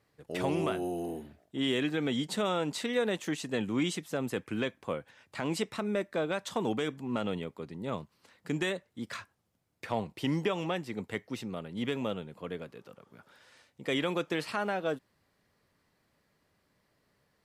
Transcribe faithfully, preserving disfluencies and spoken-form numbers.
경만. 오. 이 예를 들면 이천칠 년에 출시된 루이 십삼 세 블랙펄. 당시 판매가가 천오백만 원이었거든요. 근데 이 가, 병, 빈병만 지금 백구십만 원, 이백만 원에 거래가 되더라고요. 그러니까 이런 것들 사나가